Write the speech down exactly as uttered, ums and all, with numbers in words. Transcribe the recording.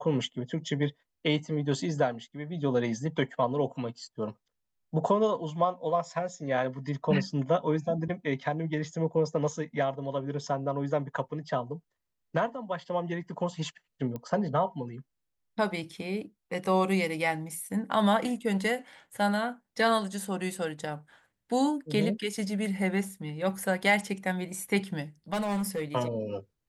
kurmuş gibi, Türkçe bir eğitim videosu izlermiş gibi videoları izleyip dokümanları okumak istiyorum. Bu konuda da uzman olan sensin yani bu dil konusunda. O yüzden dedim e, kendimi geliştirme konusunda nasıl yardım alabilirim senden. O yüzden bir kapını çaldım. Nereden başlamam gerektiği konusunda hiçbir fikrim yok. Sence ne yapmalıyım? Tabii ki ve doğru yere gelmişsin. Ama ilk önce sana can alıcı soruyu soracağım. Bu Hı hı. gelip geçici bir heves mi yoksa gerçekten bir istek mi? Bana onu söyleyecek. Hmm.